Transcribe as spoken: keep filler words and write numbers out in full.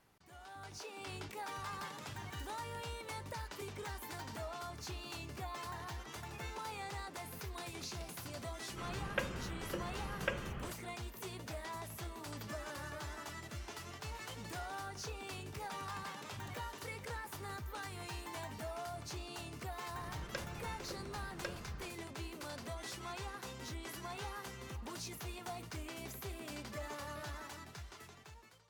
Доченька, твое имя так прекрасно, доченька, моя радость, мое счастье, дочь моя, жизнь моя, пусть хранит тебя судьба. Доченька, как прекрасно твое имя, доченька, как же нами ты любима, дочь моя, жизнь моя, будь счастливой ты всегда.